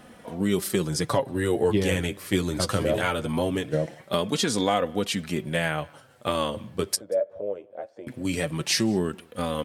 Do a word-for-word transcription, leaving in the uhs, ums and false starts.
real feelings. They caught real organic yeah. feelings coming out of the moment, yep. uh, which is a lot of what you get now. Um, but to that point, I think we have matured um,